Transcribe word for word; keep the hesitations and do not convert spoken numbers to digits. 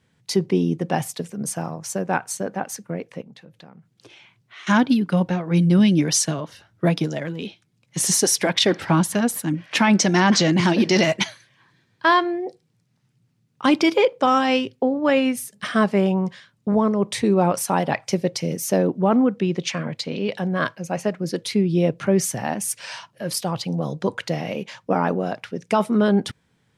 to be the best of themselves. So that's a, that's a great thing to have done. How do you go about renewing yourself regularly? Is this a structured process? I'm trying to imagine how you did it. um, I did it by always having one or two outside activities. So one would be the charity, and that, as I said, was a two-year process of starting World Book Day, where I worked with government,